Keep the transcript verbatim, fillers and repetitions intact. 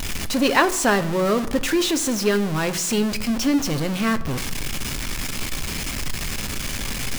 To the outside world, Patricius's young wife seemed contented and happy.